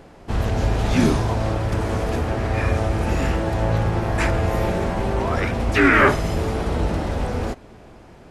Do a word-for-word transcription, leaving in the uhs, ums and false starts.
You. I dare.